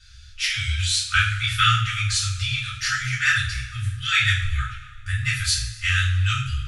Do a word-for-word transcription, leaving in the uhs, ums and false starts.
Jews, I would be found doing some deed of true humanity, of wide import, beneficent and noble.